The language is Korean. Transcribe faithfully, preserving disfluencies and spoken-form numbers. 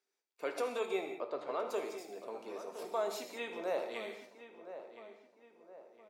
결정적인 어떤 전환점이 있었습니다. 경기에서 후반 십일 분에 예.